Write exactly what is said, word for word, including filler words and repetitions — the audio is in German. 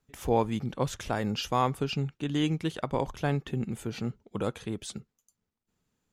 Vorwiegend aus kleinen Schwarmfischen, gelegentlich aber auch kleinen Tintenfischen oder Krebsen.